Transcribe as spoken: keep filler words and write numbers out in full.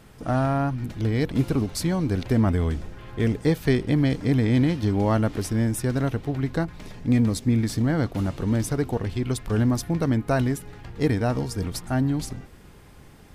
a leer introducción del tema de hoy. El F M L N llegó a la presidencia de la República en el dos mil diecinueve con la promesa de corregir los problemas fundamentales heredados de los años